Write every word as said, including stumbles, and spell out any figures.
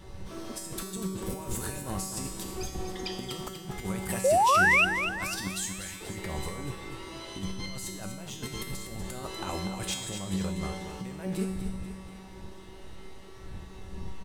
Cet oiseau de proie vraiment sick est reconnu pour être assez chill, parce qu'il est super quick en vol. Il peut passer la majorité de son temps à watcher son environnement. Mais malgré